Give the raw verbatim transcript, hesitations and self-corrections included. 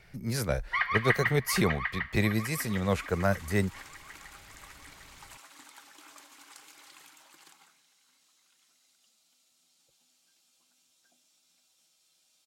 Не знаю, это как-нибудь тему переведите немножко на день.